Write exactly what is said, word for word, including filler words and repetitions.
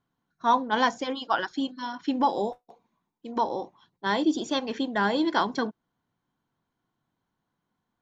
Không, nó là series gọi là phim ờ, phim bộ. Phim bộ. Đấy thì chị xem cái phim đấy với cả ông chồng